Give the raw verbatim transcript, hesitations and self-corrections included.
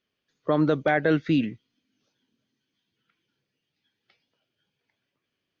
From the battlefield.